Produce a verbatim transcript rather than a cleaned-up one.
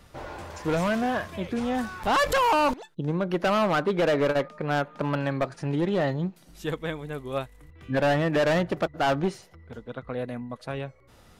Sebelah mana itunya? Aduh. Ini mah kita mah mati gara-gara kena temen nembak sendiri anjing. Siapa yang punya gua? Darahnya darahnya cepat habis gara-gara kalian nembak saya.